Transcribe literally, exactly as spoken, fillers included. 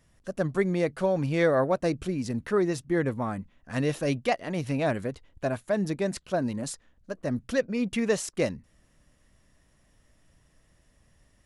Let them bring me a comb here or what they please and curry this beard of mine, and if they get anything out of it that offends against cleanliness, let them clip me to the skin."